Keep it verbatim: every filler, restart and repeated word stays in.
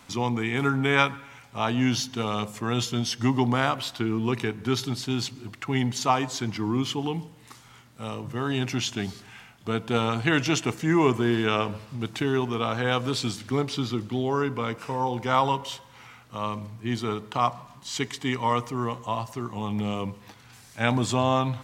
On the internet, I used, uh, for instance, Google Maps to look at distances between sites in Jerusalem. Uh, very interesting. But uh, here are just a few of the uh, material that I have. This is Glimpses of Glory by Carl Gallups. Um, he's a top sixty author, author on um, Amazon.